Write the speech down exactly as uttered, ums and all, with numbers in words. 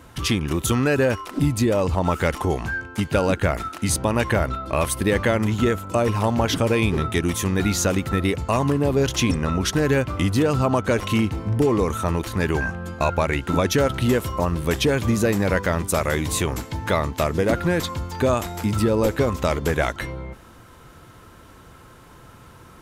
Չին լուծումները իդեալ համակարգում։ Իտալական, իսպանական, ավստրիական և այլ համաշխարհային ընկերությունների սալիկների ամենավերջին նմուշները իդեալ համակարգի բոլոր խանութներում։ Ապառիկ վաճառք և անվճար դիզայներական ծառայություն։ Կան տարբերակներ, կա իդեալական տարբերակ։